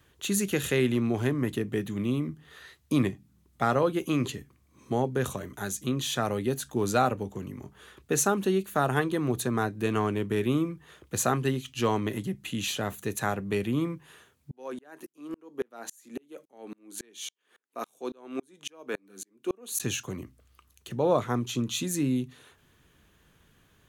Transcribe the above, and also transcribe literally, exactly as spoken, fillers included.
چیزی که خیلی مهمه که بدونیم اینه برای اینکه ما بخوایم از این شرایط گذر بکنیم و به سمت یک فرهنگ متمدنانه بریم، به سمت یک جامعه پیشرفته تر بریم، باید این رو به وسیله آموزش و خودآموزی جا بندازیم، درستش کنیم که بابا همچین چیزی